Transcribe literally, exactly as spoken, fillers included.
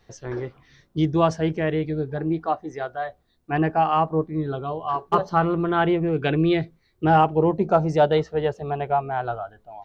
होंगे जी। दुआ सही कह रही है क्योंकि गर्मी काफ़ी ज़्यादा है। मैंने कहा आप रोटी नहीं लगाओ, आप आप सालन बना रही हो क्योंकि गर्मी है, मैं आपको रोटी काफ़ी ज़्यादा इस वजह से मैंने कहा मैं लगा देता हूँ।